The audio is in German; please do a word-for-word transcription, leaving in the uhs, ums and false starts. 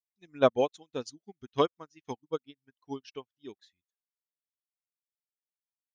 Im Labor zu untersuchen, betäubt man sie vorübergehend mit Kohlenstoffdioxid.